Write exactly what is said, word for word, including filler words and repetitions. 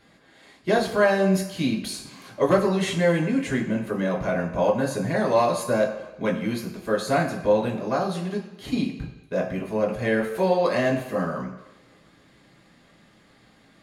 Yes, friends, Keeps, a revolutionary new treatment for male pattern baldness and hair loss that, when used at the first signs of balding, allows you to keep that beautiful head of hair full and firm.